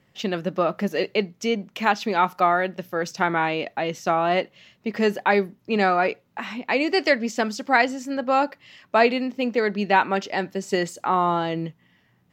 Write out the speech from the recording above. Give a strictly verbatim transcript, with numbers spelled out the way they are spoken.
of the book, because it, it did catch me off guard the first time I, I saw it, because I, you know, I, I knew that there'd be some surprises in the book, but I didn't think there would be that much emphasis on